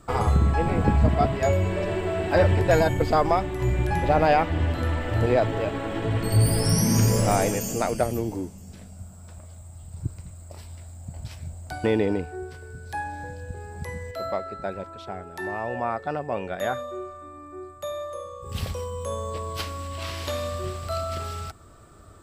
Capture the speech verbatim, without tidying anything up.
Nah, ini tempat ya. Ayo kita lihat bersama ke sana ya. Lihat ya. Nah, ini ternak udah nunggu. Nih nih nih. Coba kita lihat ke sana. Mau makan apa enggak ya?